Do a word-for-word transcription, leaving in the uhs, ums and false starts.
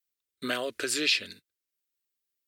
Malposition.